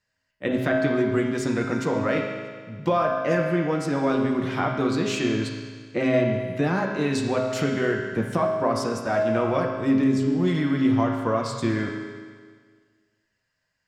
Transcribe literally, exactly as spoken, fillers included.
and effectively bring this under control, right? But every once in a while we would have those issues, and that is what triggered the thought process that, you know what, it is really, really hard for us to